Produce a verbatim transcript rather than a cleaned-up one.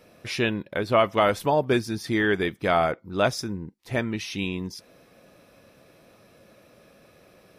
So I've got a small business here. They've got less than ten machines.